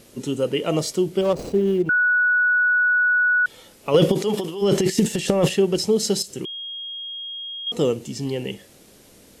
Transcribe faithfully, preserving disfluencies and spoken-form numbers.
tu tady a nastoupila si... Ale potom po dvou letech si přešla na všeobecnou sestru. To jen ty změny.